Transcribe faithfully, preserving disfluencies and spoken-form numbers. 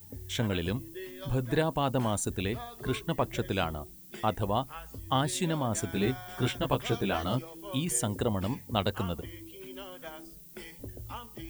വർഷങ്ങളിലും ഭദ്രാപാദമാസത്തിലെ കൃഷ്ണപക്ഷത്തിലാണ് അഥവാ ആശ്വിനമാസത്തിലെ കൃഷ്ണപക്ഷത്തിലാണ് ഈ സംക്രമണം നടക്കുന്നത്.